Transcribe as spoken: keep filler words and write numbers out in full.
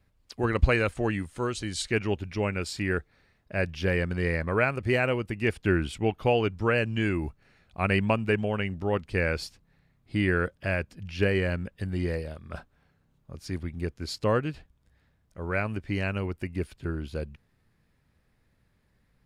we're going to play that for you first. He's scheduled to join us here at J M in the A M. Around the Piano with the Gifters. We'll call it brand new on a Monday morning broadcast here at J M in the A M. Let's see if we can get this started. Around the Piano with the Gifters at